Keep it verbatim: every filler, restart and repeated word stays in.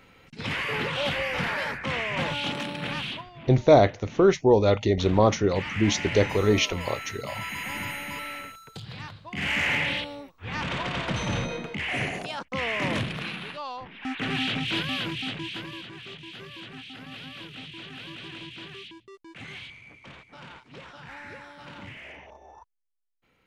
In fact, the first World Out Games in Montreal produced the Declaration of Montreal.